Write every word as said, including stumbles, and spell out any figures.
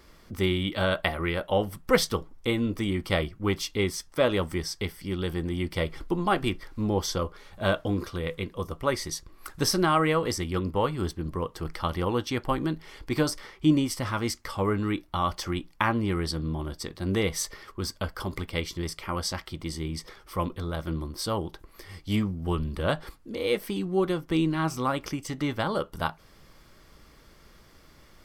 the uh, area of Bristol in the U K, which is fairly obvious if you live in the U K, but might be more so uh, unclear in other places. The scenario is a young boy who has been brought to a cardiology appointment because he needs to have his coronary artery aneurysm monitored, and this was a complication of his Kawasaki disease from eleven months old. You wonder if he would have been as likely to develop that